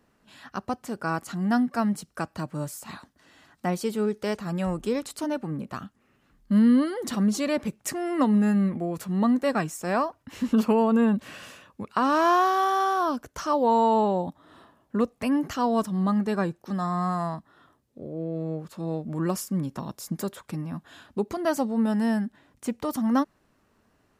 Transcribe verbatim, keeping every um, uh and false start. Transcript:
아파트가 장난감 집 같아 보였어요. 날씨 좋을 때 다녀오길 추천해봅니다. 음, 잠실에 백 층 넘는 뭐 전망대가 있어요? 저는 아, 그 타워, 롯땡타워 전망대가 있구나. 오, 저 몰랐습니다. 진짜 좋겠네요. 높은 데서 보면은 집도 장난